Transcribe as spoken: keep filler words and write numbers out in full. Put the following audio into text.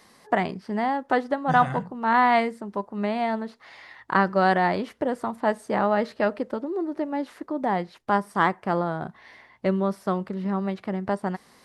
Frente, né? Pode demorar um Aham. pouco mais, um pouco menos. Agora, a expressão facial, acho que é o que todo mundo tem mais dificuldade, de passar aquela emoção que eles realmente querem passar, né?